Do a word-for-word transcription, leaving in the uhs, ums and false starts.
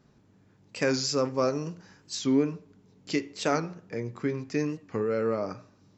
Kesavan Soon Kit Chan and Quentin Pereira